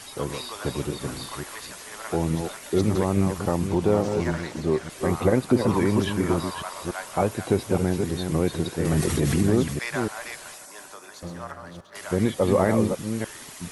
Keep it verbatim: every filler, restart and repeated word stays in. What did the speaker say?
So, der Buddha ist und irgendwann kam Buddha, so ein kleines bisschen so ähnlich wie das Alte Testament, das Neue Testament der Bibel. Wenn ich, also ein